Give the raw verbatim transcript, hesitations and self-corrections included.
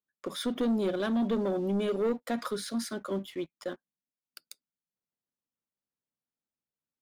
pour soutenir l'amendement numéro quatre cent cinquante-huit.